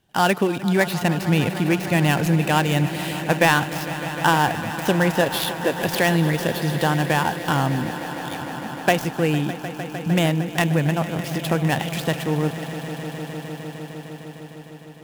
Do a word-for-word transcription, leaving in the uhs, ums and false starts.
article, you actually sent it to me a few weeks ago now, it was in The Guardian, about uh, some research that Australian researchers have done about um, basically men and women, not obviously talking about heterosexual